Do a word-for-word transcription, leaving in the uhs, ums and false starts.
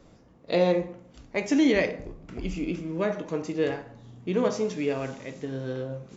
and actually right if you if you want to consider ah you know what since we are at the